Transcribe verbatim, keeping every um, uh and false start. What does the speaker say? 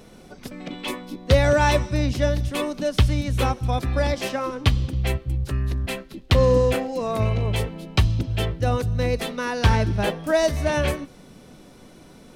There I vision through the seas of oppression. Oh, oh, don't make my life a prison.